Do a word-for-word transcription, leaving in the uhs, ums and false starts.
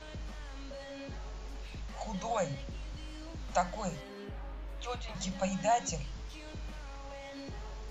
Худой. Такой тетенький поедатель.